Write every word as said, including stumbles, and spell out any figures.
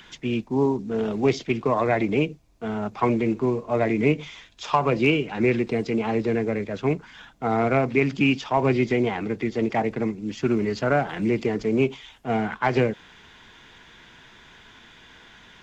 को वेस्टफिल्डको अगाडि नै फाउन्टेनको अगाडि नै छ बजे हामीहरूले त्यहाँ चाहिँ आयोजना गरेका छौँ र बेलुकी छ बजे चाहिँ हाम्रो त्यो चाहिँ कार्यक्रम सुरु हुनेछ र हामीले त्यहाँ चाहिँ आज